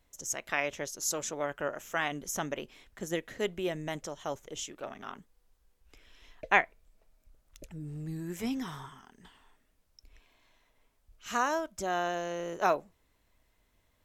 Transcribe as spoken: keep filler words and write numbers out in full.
a psychiatrist, a social worker, a friend, somebody, because there could be a mental health issue going on. All right, moving on. How does, oh,